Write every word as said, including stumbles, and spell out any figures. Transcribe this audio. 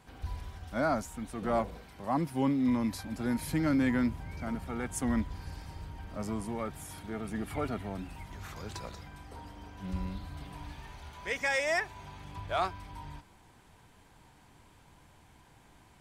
Ja, es sind sogar Brandwunden und unter den Fingernägeln kleine Verletzungen. Also so, als wäre sie gefoltert worden. Gefoltert? Hm. Michael? Ja?